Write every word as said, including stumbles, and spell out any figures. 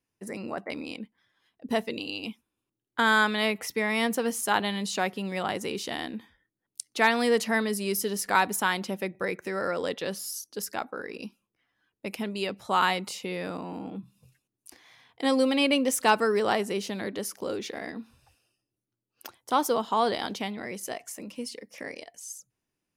what they mean. Epiphany. Um, an experience of a sudden and striking realization. Generally, the term is used to describe a scientific breakthrough or religious discovery. It can be applied to an illuminating discovery, realization, or disclosure. It's also a holiday on January sixth, in case you're curious.